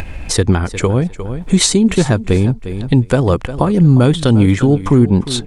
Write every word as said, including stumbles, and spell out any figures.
said Mountjoy, who seemed to have been enveloped by a most unusual prudence.